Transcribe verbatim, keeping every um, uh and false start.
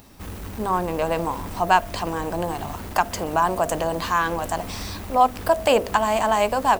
นอนอย่างเดียวเลยหมอเพราะแบบทำงานก็เหนื่อยแล้วกลับถึงบ้านกว่าจะเดินทางกว่าจะรถก็ติดอะไรอะไรก็แบบ